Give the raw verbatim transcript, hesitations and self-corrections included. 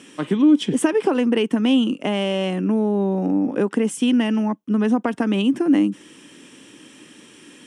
Só que lute. Sabe o que eu lembrei também? É, no, eu cresci, né, no, no mesmo apartamento, né?